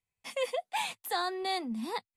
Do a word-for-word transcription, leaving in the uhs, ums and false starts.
残念ね。